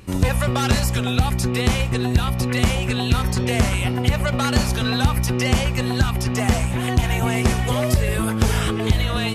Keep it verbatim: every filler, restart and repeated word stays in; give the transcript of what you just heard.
Everybody's gonna love today, gonna love today, gonna love today. Everybody's gonna love today, gonna love today. Any way you want to, any way.